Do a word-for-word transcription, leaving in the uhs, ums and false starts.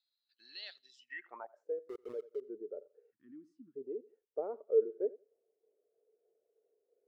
l'ère des idées qu'on accepte, qu'on accepte de débattre. Elle est aussi bridée par euh, le fait